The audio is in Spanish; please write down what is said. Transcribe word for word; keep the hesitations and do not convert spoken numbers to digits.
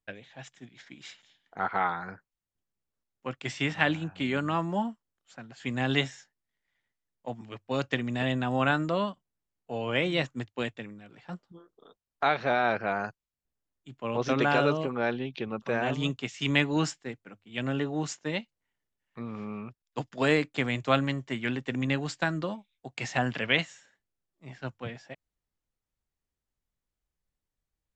La dejaste difícil. Ajá. Porque si es alguien que yo no Ah, amo, pues a las finales o me puedo terminar enamorando o ella me puede terminar dejando. ajá, ajá. Y por O si otro te casas lado, con alguien que no te con ama. alguien que sí me guste, pero que yo no le guste, Mm, o puede que eventualmente yo le termine gustando o que sea al revés. Eso puede ser.